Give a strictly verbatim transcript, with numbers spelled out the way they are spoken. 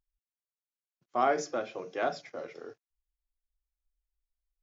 Five special guest treasure